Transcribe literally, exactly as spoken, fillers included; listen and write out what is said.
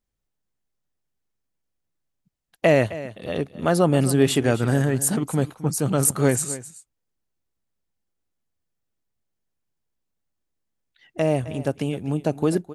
É, é mais ou menos investigado, né? A gente sabe como é que funcionam as coisas. É, ainda tem muita coisa.